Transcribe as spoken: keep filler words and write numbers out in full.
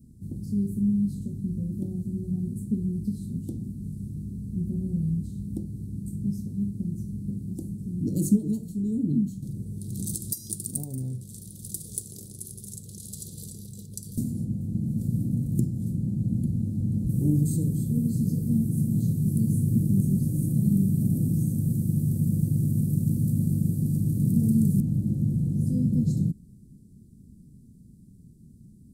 To use the nice chopping board rather than the one that's been in the dishwasher. And gone orange. That's what happens. It's not naturally orange. Oh no. All the sauce. All the sauce, it don't smash it because these pickles are staying close. Very easy. Still your vegetable.